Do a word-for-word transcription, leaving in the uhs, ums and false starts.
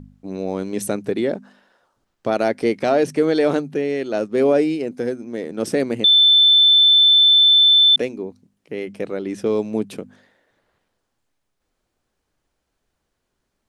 como en mi estantería, para que cada vez que me levante las veo ahí, entonces, me, no sé, me gen- tengo, que, que realizo mucho.